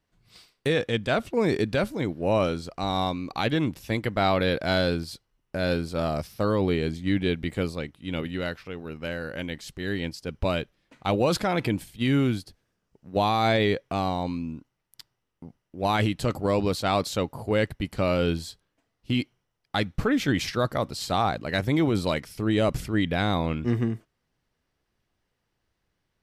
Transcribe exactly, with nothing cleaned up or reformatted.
It it definitely it definitely was. Um, I didn't think about it as as uh, thoroughly as you did because, like, you know, you actually were there and experienced it. But I was kind of confused why um why he took Robles out so quick because he I'm pretty sure he struck out the side. Like I think it was like three up, three down. Mm-hmm.